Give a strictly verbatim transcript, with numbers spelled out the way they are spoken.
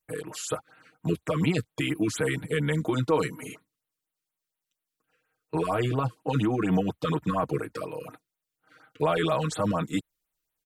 urheilussa, mutta miettii usein ennen kuin toimii. Laila on juuri muuttanut naapuritaloon. Laila on saman